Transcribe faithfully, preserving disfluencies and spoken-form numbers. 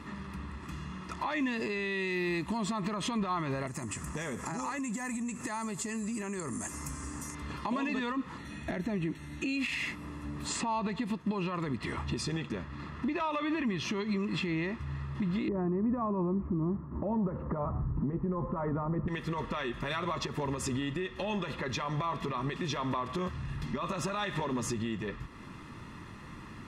Aynı e, konsantrasyon devam eder Ertemciğim. Evet. Yani aynı gerginlik devam edeceğine de inanıyorum ben. Ama Oldu. ne diyorum? Ertemciğim, iş sahadaki futbolcularda bitiyor. Kesinlikle. Bir daha alabilir miyiz şu şeyi? Bir, yani bir daha alalım şunu. on dakika Metin Oktay, rahmetli Metin Oktay Fenerbahçe forması giydi. on dakika Can Bartu, rahmetli Can Bartu Galatasaray forması giydi.